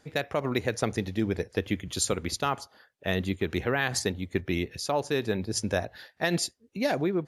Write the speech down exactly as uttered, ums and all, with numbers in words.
that probably had something to do with it, that you could just sort of be stopped and you could be harassed and you could be assaulted and this and that. And yeah, we were